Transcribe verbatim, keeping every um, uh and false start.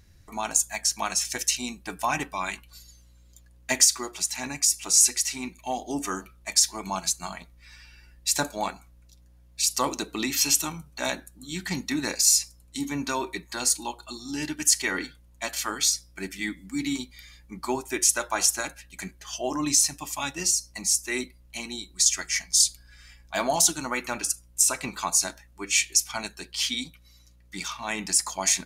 minus x minus fifteen divided by x squared plus ten x plus sixteen all over x squared minus nine. Step one, start with the belief system that you can do this, even though it does look a little bit scary at first. But if you really go through it step by step, you can totally simplify this and state any restrictions. I'm also going to write down this second concept, which is kind of the key behind this question